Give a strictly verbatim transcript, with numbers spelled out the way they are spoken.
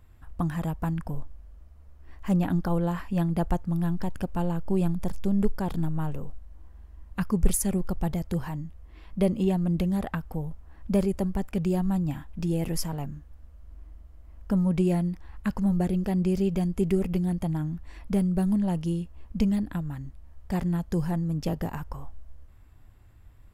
pengharapanku. Hanya Engkaulah yang dapat mengangkat kepalaku yang tertunduk karena malu. Aku berseru kepada Tuhan, dan Ia mendengar aku dari tempat kediamannya di Yerusalem. Kemudian aku membaringkan diri dan tidur dengan tenang, dan bangun lagi dengan aman, karena Tuhan menjaga aku.